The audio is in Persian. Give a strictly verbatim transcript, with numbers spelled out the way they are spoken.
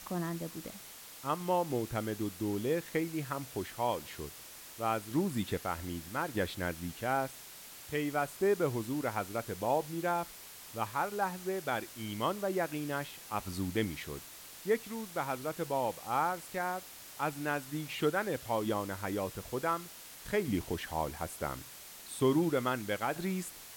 کننده بوده. اما معتمدالدوله خیلی هم خوشحال شد و از روزی که فهمید مرگش نزدیک است پیوسته به حضور حضرت باب می رفت و هر لحظه بر ایمان و یقینش افزوده می شد. یک روز به حضرت باب عرض کرد از نزدیک شدن پایان حیات خودم خیلی خوشحال هستم. سرور من به قدری است